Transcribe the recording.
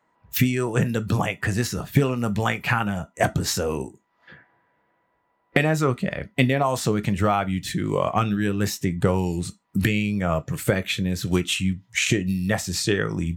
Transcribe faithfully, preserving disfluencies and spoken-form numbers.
fill in the blank, because it's a fill in the blank kind of episode. And that's okay. And then also it can drive you to uh, unrealistic goals, being a perfectionist, which you shouldn't necessarily